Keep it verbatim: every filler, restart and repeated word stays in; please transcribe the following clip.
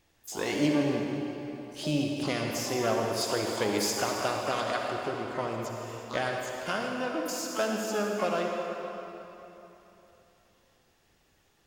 Even he can't say that with a straight face, dot, dot, dot, after thirty coins. Yeah, it's kind of expensive, but I